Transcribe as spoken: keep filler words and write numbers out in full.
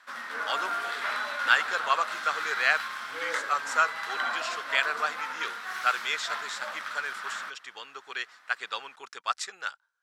অদম্য নায়িকার বাবা কি তাহলে র্যাব, পুলিশ, আনসার ও নিজস্ব ক্যাডার বাহিনী দিয়েও তার মেয়ের সাথে শাকিব খানের ফষ্টিনষ্টি বন্ধ করে তাকে দমন করতে পারছেন না?